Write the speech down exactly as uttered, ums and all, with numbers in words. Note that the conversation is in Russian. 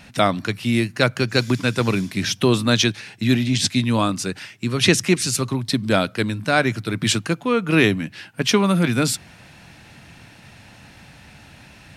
там, какие, как, как, как быть на этом рынке, что значит юридические нюансы. И вообще скепсис вокруг тебя, комментарии, которые пишут, какое Грэмми? О чем она говорит?